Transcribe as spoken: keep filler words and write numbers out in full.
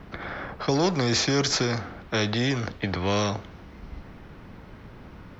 холодное сердце один и два